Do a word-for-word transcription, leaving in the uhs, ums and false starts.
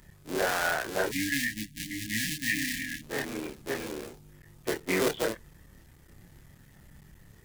la, la libre disponibilidad del, del testigo